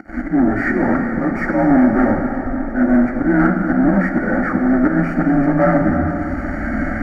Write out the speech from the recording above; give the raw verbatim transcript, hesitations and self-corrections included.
He was short, but strongly built, and his beard and mustache were the best things about him.